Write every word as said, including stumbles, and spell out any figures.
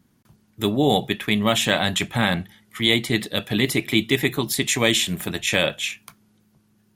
The war between Russia and Japan created a politically difficult situation for the church.